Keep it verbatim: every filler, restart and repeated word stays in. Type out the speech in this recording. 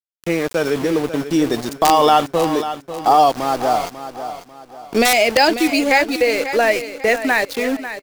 parents out there dealing with them kids that just fall out in public. Oh my God. Man, don't you be happy that like that's not true?